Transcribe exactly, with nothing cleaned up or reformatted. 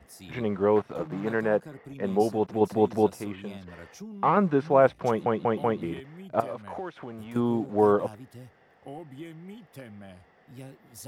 growth of the internet and mobile mutations. On this last point, point, point, point eight, uh, of course, when you were